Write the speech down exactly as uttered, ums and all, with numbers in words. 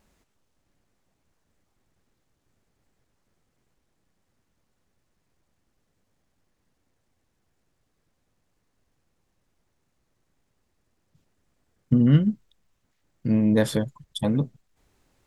Mm, mm, ya estoy escuchando.